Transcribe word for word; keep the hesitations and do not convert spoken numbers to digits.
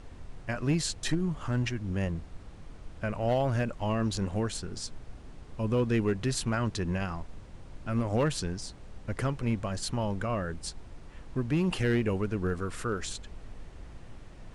at least two hundred men, and all had arms and horses, although they were dismounted now, and the horses, accompanied by small guards, were being carried over the river first.